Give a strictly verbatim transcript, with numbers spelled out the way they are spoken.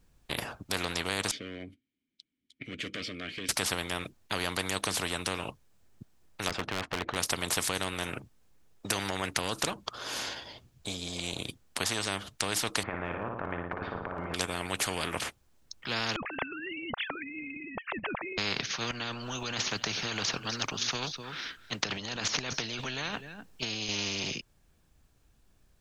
eh, del universo, muchos personajes que se venían, habían venido construyendo lo- las últimas películas también se fueron en, de un momento a otro. Y pues sí, o sea, todo eso que generó también por eso para mí le da mucho valor. Claro, eh, fue una muy buena estrategia de los hermanos Rousseau en terminar así la película. eh,